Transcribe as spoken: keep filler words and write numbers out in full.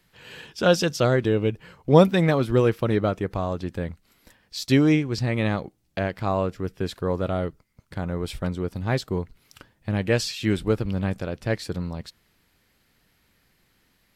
So I said, sorry, David. One thing that was really funny about the apology thing, Stewie was hanging out at college with this girl that I kind of was friends with in high school, and I guess she was with him the night that I texted him, like,